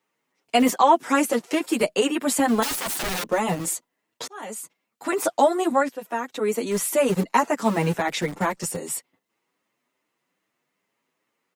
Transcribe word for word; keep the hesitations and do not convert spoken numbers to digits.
And is all priced at fifty to eighty percent less than similar brands. Plus, Quince only works with factories that use safe and ethical manufacturing practices.